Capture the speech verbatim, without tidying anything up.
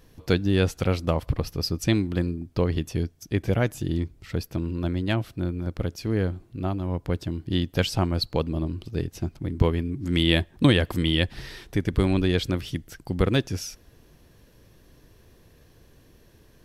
Тоді я страждав просто з цим, блін, довгі ці ітерації, щось там наміняв, не, не працює, наново потім. І те ж саме з подманом, здається, бо він вміє, ну як вміє, ти типу йому даєш на вхід Kubernetes,